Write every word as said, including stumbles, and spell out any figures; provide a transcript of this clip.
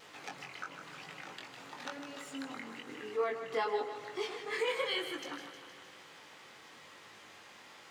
You're a devil. It is a devil.